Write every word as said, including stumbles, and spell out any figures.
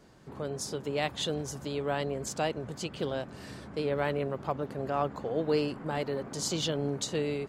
Of the actions of the Iranian state, in particular the Iranian Republican Guard Corps, we made a decision to